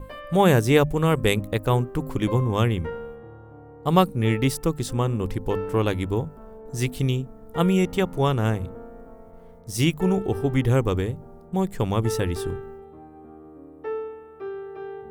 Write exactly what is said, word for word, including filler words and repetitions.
মই আজি আপোনাৰ বেংক একাউণ্টটো খুলিব নোৱাৰিম। আমাক নিৰ্দিষ্ট কিছুমান নথি-পত্ৰ লাগিব যিখিনি আমি এতিয়া পোৱা নাই। যিকোনো অসুবিধাৰ বাবে মই ক্ষমা বিচাৰিছোঁ।